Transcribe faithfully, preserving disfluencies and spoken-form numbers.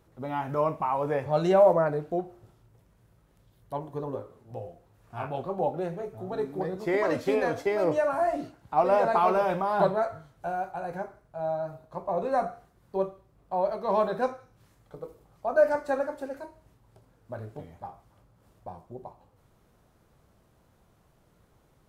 เป็นไงโดนเป่าสิพอเลี้ยวออกมาเนี่ยปุ๊บต้องคุณตำรวจโบกโบกก็โบกดิไม่กูไม่ได้กลัวกูไม่ได้คิดนะไม่มีอะไรเอาเลยเป่าเลยมาก่อนว่าอะไรครับเขาเป่าด้วยกันตรวจเอาแอลกอฮอล์หน่อยครับอ๋อได้ครับเชิญเลยครับเชิญเลยครับมาถึงปุ๊บเป่าเป่าปุ๊บเป่า